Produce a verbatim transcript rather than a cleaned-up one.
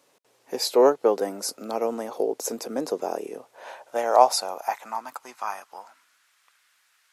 Historic buildings not only hold sentimental value, they are also economically viable.